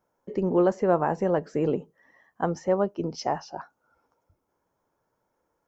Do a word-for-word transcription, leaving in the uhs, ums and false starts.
Ha tingut la seva base a l'exili, amb seu a Kinshasa.